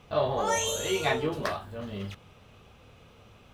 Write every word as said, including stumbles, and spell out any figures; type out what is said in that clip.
โอ้โหงานยุ่งเหรอช่วงนี้